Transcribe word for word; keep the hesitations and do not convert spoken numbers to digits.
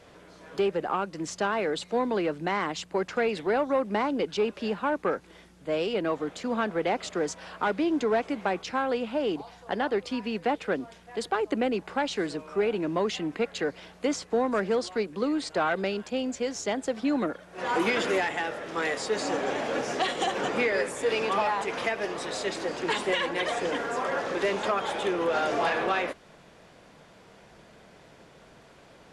David Ogden Stiers, formerly of MASH, portrays railroad magnate J P Harper. They and over two hundred extras are being directed by Charlie Haid, another T V veteran. Despite the many pressures of creating a motion picture, this former Hill Street Blues star maintains his sense of humor. Usually I have my assistant here sitting and talk to Kevin's assistant who's standing next to him, who then talks to uh, my wife.